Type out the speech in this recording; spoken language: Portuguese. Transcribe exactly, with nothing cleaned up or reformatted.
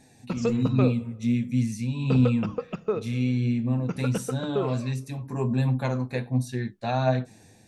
inquilino, de vizinho, de manutenção, às vezes tem um problema, o cara não quer consertar.